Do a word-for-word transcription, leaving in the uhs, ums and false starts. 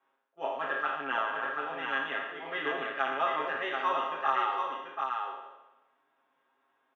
เขาบอกว่าจะพัฒนา เพราะว่าไม่งั้นเนี่ย พี่ก็ไม่รู้เหมือนกันว่าเขาจะให้เข้าอีกหรือเปล่า?